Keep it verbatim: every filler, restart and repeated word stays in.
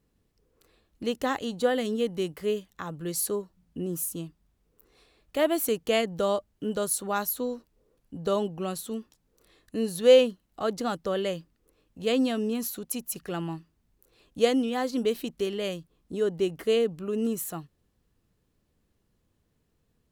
Lika ijɔ lɛ nye degré ablué só nisiɛ. Kɛ bese kɛ dɔ ndɔsua su dɔ ngglɔ su nzúe ɔjɛ́ tɔ́ lɛ yɛ nyɛ mié su titi klamo yɛ nuyaji mbé fité lɛ yo degré blu nisɔ́.